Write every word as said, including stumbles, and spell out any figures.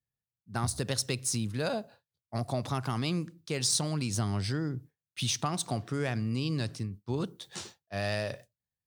dans cette perspective-là, on comprend quand même quels sont les enjeux. Puis je pense qu'on peut amener notre input euh,